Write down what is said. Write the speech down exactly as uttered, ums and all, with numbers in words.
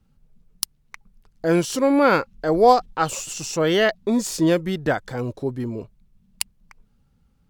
Nsoroma a ɛwɔ asosɔyɛ nsia bi da kanko bi mu.